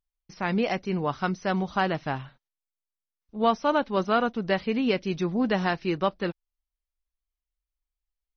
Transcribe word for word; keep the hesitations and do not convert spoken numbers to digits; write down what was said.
تسعمائة وخمسة مخالفة. واصلت وزارة الداخلية جهودها في ضبط